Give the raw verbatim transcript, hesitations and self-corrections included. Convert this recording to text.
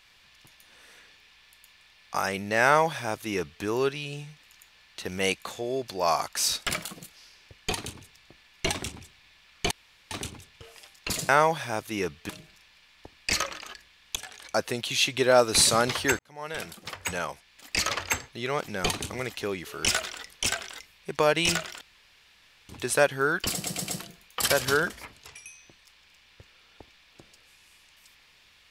I now have the ability to make coal blocks. Now have the ability. I think you should get out of the sun. Here, come on in. No. You know what? No. I'm going to kill you first. Hey, buddy. Does that hurt? Does that hurt?